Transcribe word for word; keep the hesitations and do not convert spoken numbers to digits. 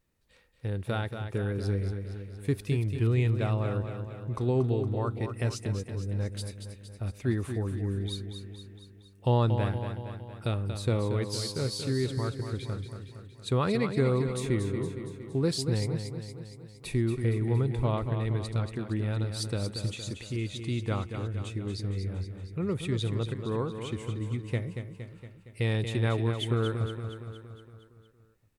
And in fact, there is a fifteen billion dollars global market estimate in the next uh, three or four years on that. Um, so it's a serious market for some. So I'm going to go to listening to a woman talk. Her name is Doctor Brianna Stubbs, and she's a P H D doctor. And she was a, uh, I don't know if she was an Olympic rower. She's from the U K. And she now works for... Uh,